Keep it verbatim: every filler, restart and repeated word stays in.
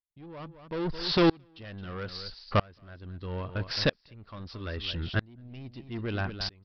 You are both so generous, cries Madame Dor, accepting consolation and immediately relapsing